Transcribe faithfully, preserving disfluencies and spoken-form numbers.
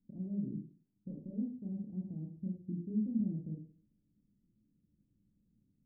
Alrighty, so Oil Splash F X has features and benefits